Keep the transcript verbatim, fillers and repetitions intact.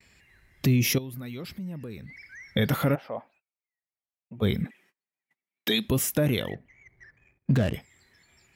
Ты еще узнаешь меня, Бэйн? Это хорошо. Бэйн. Ты постарел. Гарри.